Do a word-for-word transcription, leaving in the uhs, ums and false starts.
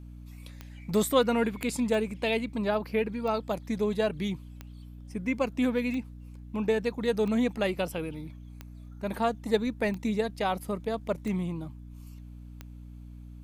दोस्तों इहदा नोटिफिकेशन जारी किया गया जी पंजाब खेड विभाग भर्ती दो हज़ार भी सीधी भर्ती होगी जी। मुंडे ते कुड़ियां दोनों ही अप्लाई कर सकते हैं जी। तनख्वाह दी जाएगी पैंती हज़ार चार सौ रुपया प्रति महीना।